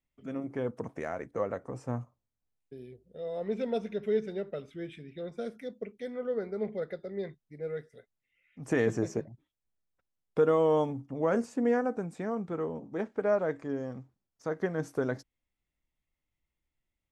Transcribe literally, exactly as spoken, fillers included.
Tienen que portear y toda la cosa. Sí. No, a mí se me hace que fue diseñado para el Switch y dijeron, ¿sabes qué? ¿Por qué no lo vendemos por acá también? Dinero extra. Sí, sí, sí. Pero igual sí me llama la atención, pero voy a esperar a que saquen este, la